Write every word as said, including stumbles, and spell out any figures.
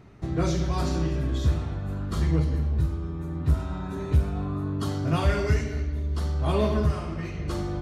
It doesn't cost anything to sing. Sing with me. And I awake, I look around me,